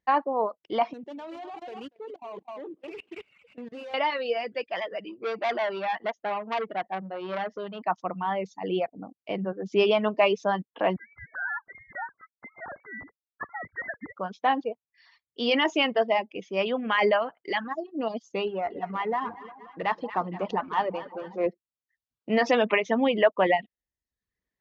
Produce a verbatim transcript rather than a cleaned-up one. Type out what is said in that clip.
Estaba como, la gente no vio la película o qué. Sí, era evidente que a la Cenicienta la, había, la estaban maltratando y era su única forma de salir, ¿no? Entonces, sí, ella nunca hizo real- constancia. Y yo no siento, o sea, que si hay un malo, la mala no es ella, la mala gráficamente es la madre, entonces, no sé, me pareció muy loco la